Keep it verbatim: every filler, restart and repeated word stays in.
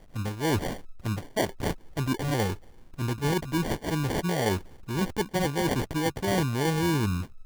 and the roast, and the fat, and the owl, and the great beasts and the small, lifted their voices to acclaim your hymn.